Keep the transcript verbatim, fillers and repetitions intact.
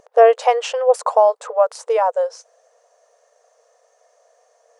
Their attention was called towards the others.